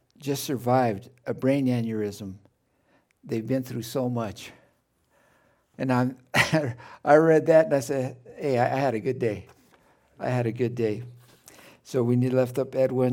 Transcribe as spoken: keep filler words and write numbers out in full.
just survived a brain aneurysm. They've been through so much. And I'm, I read that and I said, hey, I had a good day. I had a good day. So we left up Edwin.